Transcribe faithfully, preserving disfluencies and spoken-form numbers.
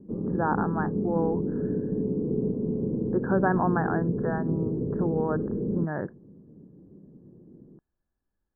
to that. I'm like, well, because I'm on my own journey towards, you know,